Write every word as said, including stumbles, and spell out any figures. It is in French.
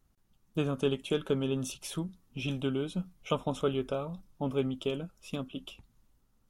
Des intellectuels comme Hélène Cixous, Gilles Deleuze, Jean-François Lyotard, André Miquel s'y impliquent.